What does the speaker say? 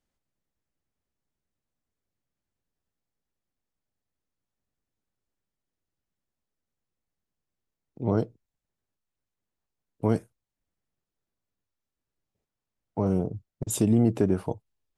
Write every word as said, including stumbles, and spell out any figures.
Ouais, ouais, ouais. C'est limité des fois.